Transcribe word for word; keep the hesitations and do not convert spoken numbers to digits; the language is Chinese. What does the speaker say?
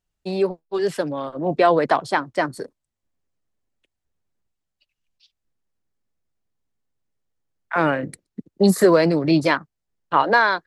一或是什么目标为导向这样子。嗯，以此为努力这样。好，那